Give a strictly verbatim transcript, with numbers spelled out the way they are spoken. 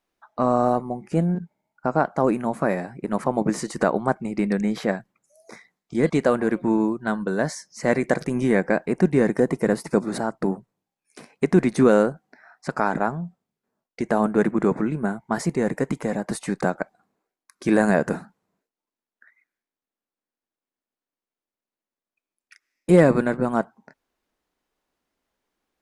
Eh, mungkin kakak tahu Innova ya, Innova mobil sejuta umat nih di Indonesia. Dia di tahun dua ribu enam belas seri tertinggi ya kak, itu di harga tiga ratus tiga puluh satu. Itu dijual sekarang di tahun dua ribu dua puluh lima masih di harga tiga ratus juta kak. Gila nggak tuh? Iya benar banget.